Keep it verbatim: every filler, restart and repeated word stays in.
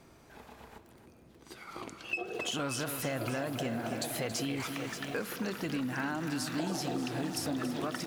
Joseph Fedler, genannt Fatty, öffnete den Hahn des riesigen hölzernen Bottichs